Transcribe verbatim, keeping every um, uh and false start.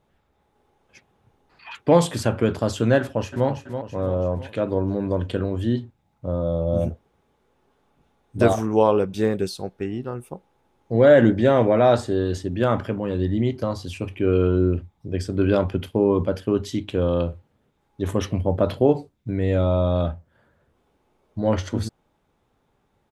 Je pense que ça peut être rationnel, franchement, euh, en tout cas dans le monde dans lequel on vit. Euh, Mhm. De bah, vouloir le bien de son pays, dans le fond. ouais, le bien, voilà, c'est c'est bien. Après, bon, il y a des limites, hein. C'est sûr que dès que ça devient un peu trop patriotique, euh, des fois, je comprends pas trop. Mais euh, moi, je trouve Mhm.